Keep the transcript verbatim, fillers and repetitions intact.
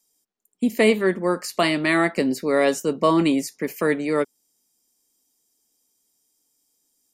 He favored works by Americans, whereas the Bonis preferred European.